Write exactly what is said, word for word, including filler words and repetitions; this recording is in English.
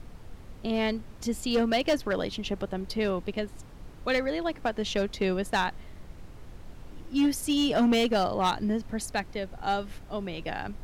and to see Omega's relationship with them too, because what I really like about the show too is that you see Omega a lot in the perspective of Omega,